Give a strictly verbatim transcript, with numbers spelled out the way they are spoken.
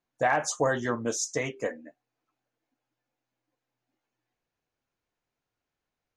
That's where you're mistaken.